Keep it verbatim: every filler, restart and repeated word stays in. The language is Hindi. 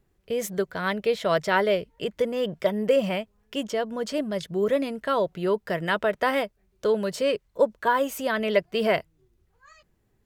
इस दुकान के शौचालय इतने गंदे हैं कि जब मुझे मजबूरन इनका उपयोग करना पड़ता है तो मुझे उबकाई सी आने लगती है।